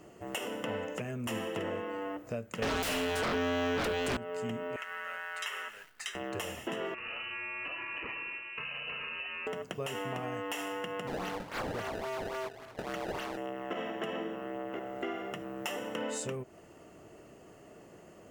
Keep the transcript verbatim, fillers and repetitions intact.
on Family Day that they Dookie in the toilet today. Like my so